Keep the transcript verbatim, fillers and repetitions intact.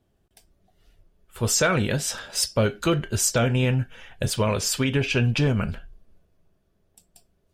Forselius spoke good Estonian as well as Swedish and German.